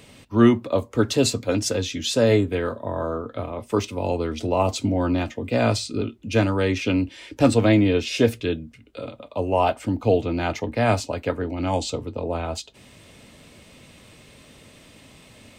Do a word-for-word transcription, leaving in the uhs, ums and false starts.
group of participants. As you say, there are, uh, first of all, there's lots more natural gas generation. Pennsylvania has shifted uh, a lot from coal to natural gas like everyone else over the last